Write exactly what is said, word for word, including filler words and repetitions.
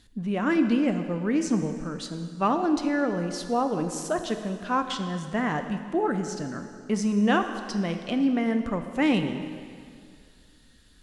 The idea of a reasonable person voluntarily swallowing such a concoction as that before his dinner is enough to make any man profane.